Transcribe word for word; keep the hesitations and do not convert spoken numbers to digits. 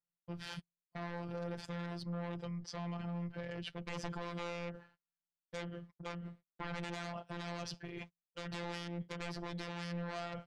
I'll notice there's more than it's on my homepage, but basically they're, they're, they're running an L S P. They're doing, they're basically doing what